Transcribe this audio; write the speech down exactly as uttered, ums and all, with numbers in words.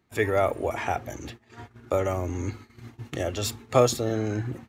figure out what happened. But um yeah, just posting